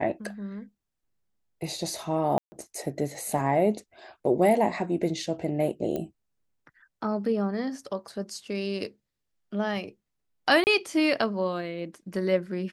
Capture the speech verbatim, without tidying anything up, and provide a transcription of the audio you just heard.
Like, mm-hmm. it's just hard to decide. But where, like, have you been shopping lately? I'll be honest, Oxford Street, like, only to avoid delivery